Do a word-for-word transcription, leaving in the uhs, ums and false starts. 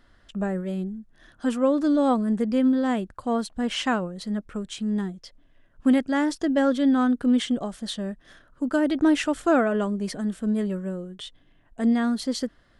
by rain, has rolled along in the dim light caused by showers and approaching night, when at last the Belgian non-commissioned officer, who guided my chauffeur along these unfamiliar roads, announces that